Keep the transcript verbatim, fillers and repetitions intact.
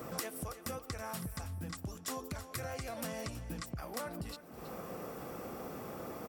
The photographer, puto kakra ya me. I want this.